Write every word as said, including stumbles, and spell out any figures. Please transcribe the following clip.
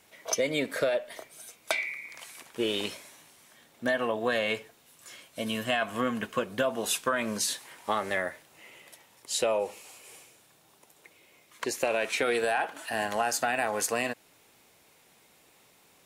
Then you cut the metal away, and you have room to put double springs on there. So just thought I'd show you that. And last night I was laying